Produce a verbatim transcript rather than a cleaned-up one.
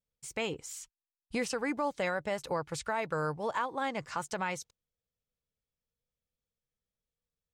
space. Your Cerebral therapist or prescriber will outline a customized